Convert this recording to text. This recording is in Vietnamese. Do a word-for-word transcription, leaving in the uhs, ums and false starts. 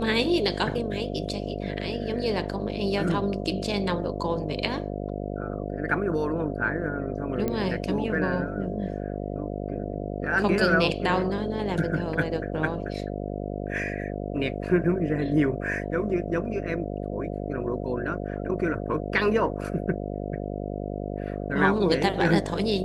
Máy thì là có cái máy kiểm tra khí thải giống như là công an giao thông kiểm tra nồng độ cồn vậy á. À, nó cắm vô bô đúng không? Thải xong rồi đúng rồi, cắm vô bô. Là... Đúng rồi. Dạ, không cần nẹt đâu, nó nó làm bình thường là được rồi. Nẹt nó mới ra nhiều, giống như giống như em thổi nồng độ cồn đó, nó kêu là thổi căng vô. Không, người ta bảo là thổi gì